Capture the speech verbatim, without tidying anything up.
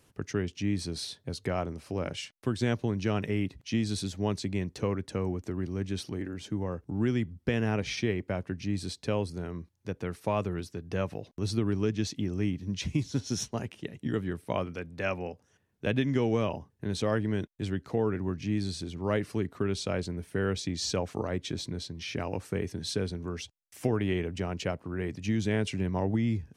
portrays Jesus as God in the flesh. For example, in John eight, Jesus is once again toe-to-toe with the religious leaders who are really bent out of shape after Jesus tells them that their father is the devil. This is the religious elite, and Jesus is like, yeah, you're of your father, the devil. That didn't go well, and this argument is recorded where Jesus is rightfully criticizing the Pharisees' self-righteousness and shallow faith, and it says in verse forty-eight of John chapter eight, the Jews answered him, "Are we